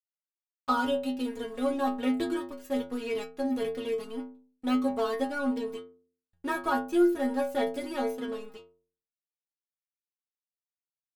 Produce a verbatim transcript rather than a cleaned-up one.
ఆరోగ్య కేంద్రంలో నా బ్లడ్ గ్రూపుకు సరిపోయే రక్తం దొరకలేదని నాకు బాధగా ఉండింది. నాకు అత్యవసరంగా సర్జరీ అవసరమైంది.